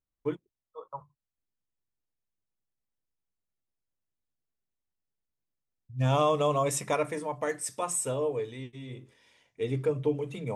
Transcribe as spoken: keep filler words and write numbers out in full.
قول لي. Não, não, não. Esse cara fez uma participação. Ele, ele cantou muito em